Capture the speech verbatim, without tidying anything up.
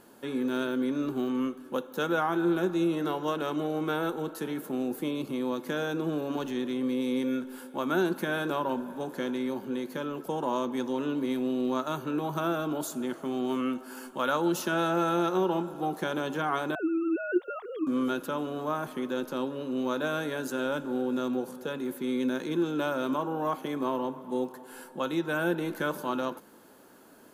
منهم واتبع الذين ظلموا ما أترفوا فيه وكانوا مجرمين وما كان ربك ليهلك القرى بظلم وأهلها مصلحون ولو شاء ربك لجعل أمة واحدة ولا يزالون مختلفين إلا من رحم ربك ولذلك خلق